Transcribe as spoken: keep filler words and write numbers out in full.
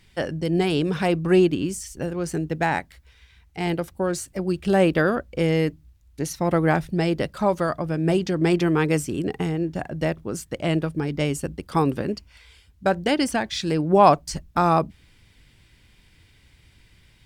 uh, the name Hybrides that was in the back. And of course, a week later, it, this photograph made a cover of a major, major magazine, and uh, that was the end of my days at the convent. But that is actually what uh,